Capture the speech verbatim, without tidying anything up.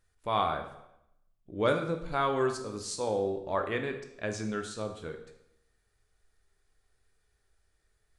five. Whether the powers of the soul are in it as in their subject.